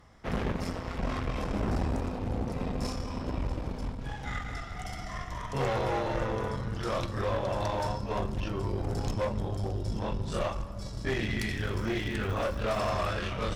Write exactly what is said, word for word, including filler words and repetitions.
Om Jagra Bamju Bamu Mamza Veer Veer Hadaj